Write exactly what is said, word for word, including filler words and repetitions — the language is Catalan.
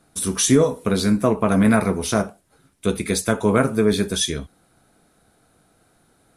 La construcció presenta el parament arrebossat, tot i que està cobert de vegetació.